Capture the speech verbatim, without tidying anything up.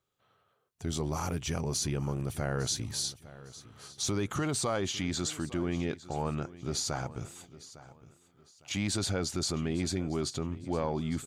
There's a lot of jealousy among the Pharisees. So they criticize Jesus for doing it on the Sabbath. Jesus has this amazing wisdom. Well, you